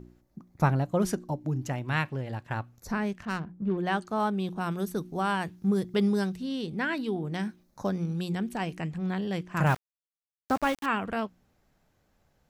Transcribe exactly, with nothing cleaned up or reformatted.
ฟังแล้วก็รู้สึกอบอุ่นใจมากเลยล่ะครับใช่ค่ะอยู่แล้วก็มีความรู้สึกว่าเป็นเมืองที่น่าอยู่นะคนมีน้ำใจกันทั้งนั้นเลยค่ะต่อไปค่ะเรา